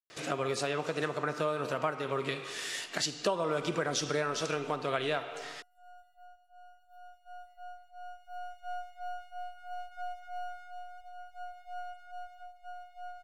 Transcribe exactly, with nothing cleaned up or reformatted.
Porque sabíamos que teníamos que poner todo de nuestra parte, porque casi todos los equipos eran superiores a nosotros en cuanto a calidad.